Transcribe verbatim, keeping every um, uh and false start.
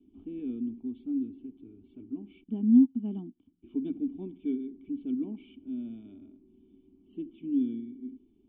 Euh, donc au sein de cette euh, salle blanche. Damien Valente. Il faut bien comprendre que, qu'une salle blanche, euh, c'est une,